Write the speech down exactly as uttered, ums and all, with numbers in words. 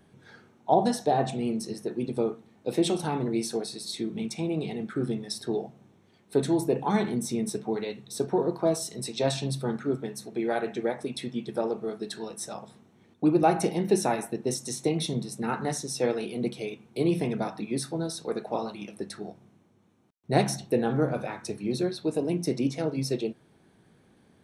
All this badge means is that we devote official time and resources to maintaining and improving this tool. For tools that aren't N C N supported, support requests and suggestions for improvements will be routed directly to the developer of the tool itself. We would like to emphasize that this distinction does not necessarily indicate anything about the usefulness or the quality of the tool. Next, the number of active users with a link to detailed usage.